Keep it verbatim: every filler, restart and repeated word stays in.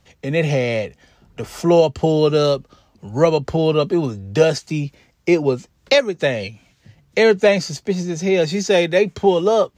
and it had the floor pulled up, rubber pulled up. It was dusty. It was everything. Everything suspicious as hell. She said they pull up